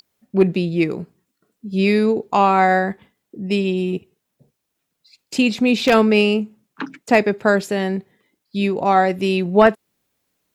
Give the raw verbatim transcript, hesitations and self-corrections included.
would be you. You are the teach me, show me type of person. You are the what